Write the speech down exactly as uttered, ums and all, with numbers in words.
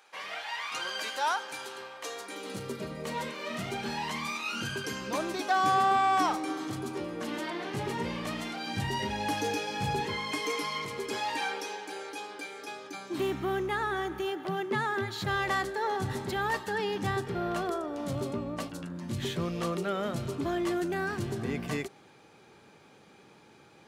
নন্দিতা নন্দিতা দেব না দেব না সাড়া তো যতই ডাকো শোনো না বলো না দেখে